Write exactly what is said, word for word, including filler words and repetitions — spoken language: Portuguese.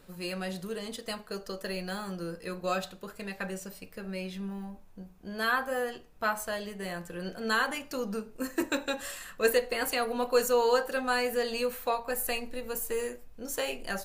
ver, mas durante o tempo que eu tô treinando, eu gosto porque minha cabeça fica mesmo... Nada passa ali dentro, nada e tudo. Você pensa em alguma coisa ou outra, mas ali o foco é sempre você, não sei, a